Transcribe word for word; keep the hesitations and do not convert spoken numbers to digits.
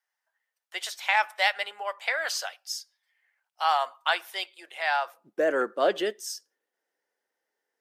They just have that many more parasites. Um, I think you'd have better budgets.